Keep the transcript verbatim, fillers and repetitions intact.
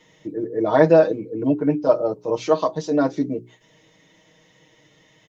ال- العاده اللي ممكن انت ترشحها بحيث انها تفيدني؟